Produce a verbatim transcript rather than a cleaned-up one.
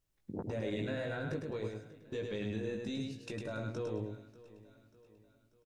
De ahí en adelante, pues depende de ti qué tanto